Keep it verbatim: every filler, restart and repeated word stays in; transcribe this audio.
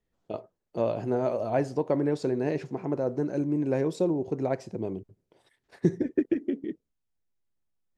اه آه، احنا عايز اتوقع مين هيوصل للنهائي. شوف محمد عدنان قال مين اللي هيوصل، وخد العكس تماما.